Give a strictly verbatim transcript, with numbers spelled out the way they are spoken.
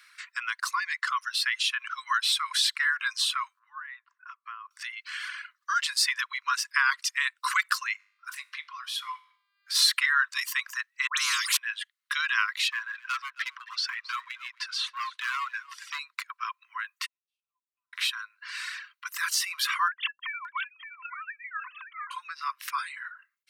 in the climate conversation who are so scared and so worried about the urgency that we must act quickly. I think people are so scared they think that any action is good action, and other people will say, no, we need to slow down and think about more intentional action. But that seems hard to do when your home is on fire.